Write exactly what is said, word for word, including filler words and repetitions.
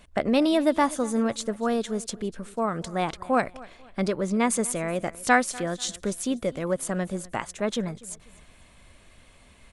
But many of the vessels in which the voyage was to be performed lay at Cork, and it was necessary that Sarsfield should proceed thither with some of his best regiments.